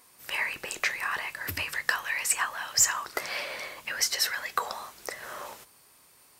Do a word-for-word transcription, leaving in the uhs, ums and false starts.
very patriotic. Her favorite color is yellow, so it was just really cool.